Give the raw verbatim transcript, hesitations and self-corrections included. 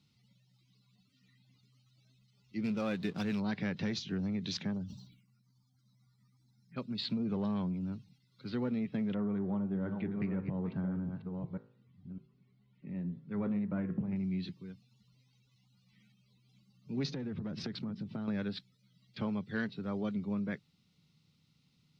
Even though I, did, I didn't like how it tasted or anything, it just kind of helped me smooth along, you know. Because there wasn't anything that I really wanted there. I'd get beat up all the time, and I'd feel all bad. And there wasn't anybody to play any music with. Well, we stayed there for about six months, and finally I just told my parents that I wasn't going back